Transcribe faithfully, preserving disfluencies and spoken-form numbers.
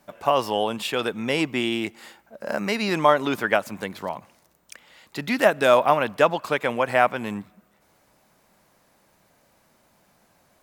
a puzzle and show that maybe, uh, maybe even Martin Luther got some things wrong. To do that, though, I want to double-click on what happened in